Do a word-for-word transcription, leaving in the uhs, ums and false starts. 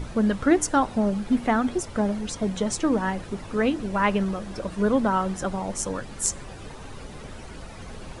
When the prince got home, he found his brothers had just arrived with great wagon loads of little dogs of all sorts.